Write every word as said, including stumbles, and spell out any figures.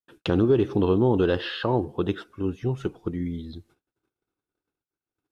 Qu'un nouvel effondrement de la chambre d'explosion se produise.